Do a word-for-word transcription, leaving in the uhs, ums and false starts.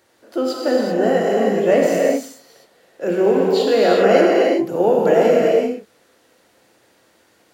Så spennende en reis rundt Sveaveien, da ble